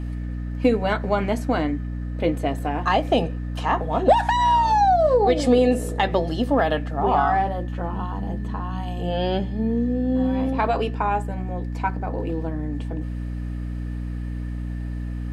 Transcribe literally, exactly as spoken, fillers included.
Who won this one, Princessa? I think Kat won. Woohoo! Which means I believe we're at a draw. We are at a draw, at a tie. Mm-hmm. All right. How about we pause and we'll talk about what we learned from